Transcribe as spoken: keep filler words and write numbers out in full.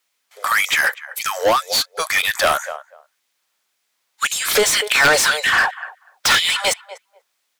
Granger, the ones who get it done. When you visit Arizona, time is